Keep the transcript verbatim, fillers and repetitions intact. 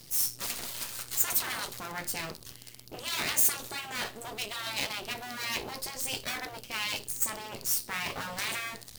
Such what I look forward to. Here is something that will be going in a giveaway, which is the Urban Decay Setting Spray All-Nighter.